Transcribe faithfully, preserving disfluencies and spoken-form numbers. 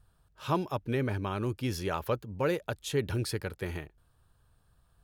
ہم اپنے مہمانوں کی ضیافت بڑے اچھے ڈھنگ سے کرتے ہیں۔